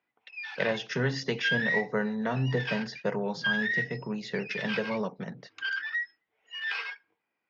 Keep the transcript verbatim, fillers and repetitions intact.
It has jurisdiction over non-defense federal scientific research and development.